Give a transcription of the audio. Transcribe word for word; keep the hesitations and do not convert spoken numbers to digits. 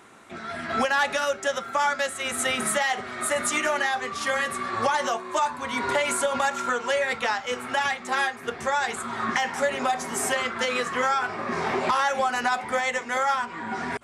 When I go to the pharmacy, she said, since you don't have insurance, why the fuck would you pay so much for Lyrica? It's nine times the price, and pretty much the same thing as Neurontin. I want an upgrade of Neurontin.